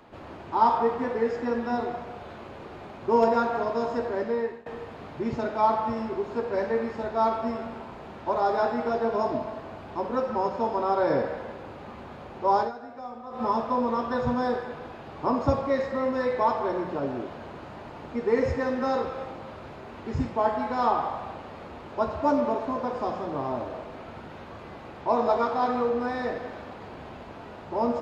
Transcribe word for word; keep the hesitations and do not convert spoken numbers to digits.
आप देखिए, देश के अंदर दो हज़ार चौदह से पहले भी सरकार थी, उससे पहले भी सरकार थी, और आज़ादी का जब हम अमृत महोत्सव मना रहे हैं, तो आज़ादी का अमृत महोत्सव मनाते समय हम सबके स्मरण में एक बात रहनी चाहिए कि देश के अंदर किसी पार्टी का पचपन वर्षों तक शासन रहा है और लगातार योजनाएं कौन